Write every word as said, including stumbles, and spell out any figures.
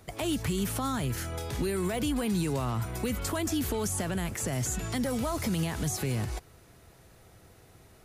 A P five. We're ready when you are, with twenty-four seven access and a welcoming atmosphere.